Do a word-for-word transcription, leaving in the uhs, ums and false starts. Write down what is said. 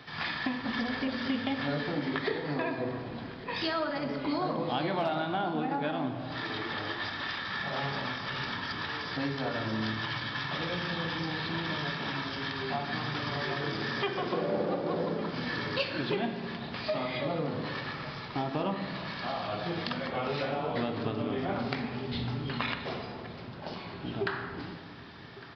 क्या हो रहा है इसको? आगे बढ़ाना ना, वो तो कह रहा हूँ। सही जा रहा है। हाँ करो। बस बस बस।